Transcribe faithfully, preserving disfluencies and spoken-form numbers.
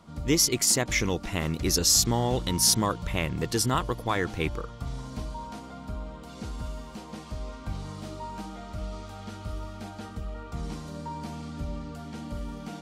This exceptional pen is a small and smart pen that does not require paper.